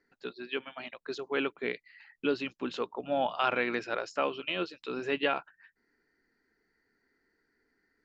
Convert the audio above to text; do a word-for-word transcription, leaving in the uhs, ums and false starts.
Entonces yo me imagino que eso fue lo que los impulsó como a regresar a Estados Unidos. Entonces ella